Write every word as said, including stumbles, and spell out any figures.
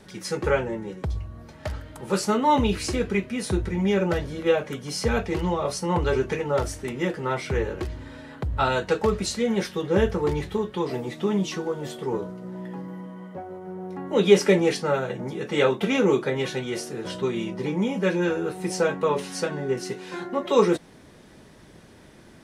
Центральной Америки. В основном их все приписывают примерно девятый-десятый, ну а в основном даже тринадцатый век нашей эры. А такое впечатление, что до этого никто тоже, никто ничего не строил. Ну, есть, конечно, это я утрирую, конечно, есть, что и древнее, даже официаль, по официальной версии, но тоже